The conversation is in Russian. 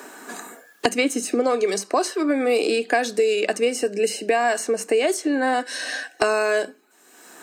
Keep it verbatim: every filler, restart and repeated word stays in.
ответить многими способами, и каждый ответит для себя самостоятельно.